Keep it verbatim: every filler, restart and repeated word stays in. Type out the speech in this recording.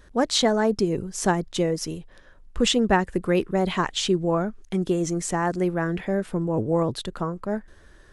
"What shall I do?" sighed Josie, pushing back the great red hat she wore and gazing sadly round her for more worlds to conquer.